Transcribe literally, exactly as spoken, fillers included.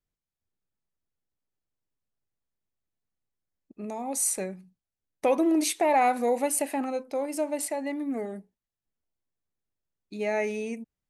Nossa, todo mundo esperava, ou vai ser Fernanda Torres ou vai ser a Demi Moore. E aí.